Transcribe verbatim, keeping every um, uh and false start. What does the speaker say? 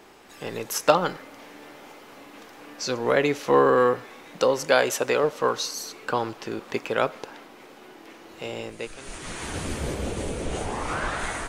and it's done. It's ready for those guys at the Air Force come to pick it up, and they can